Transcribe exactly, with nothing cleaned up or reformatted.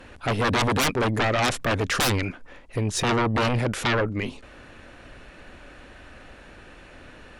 I had evidently got off by the train, and Sailor Ben had followed me.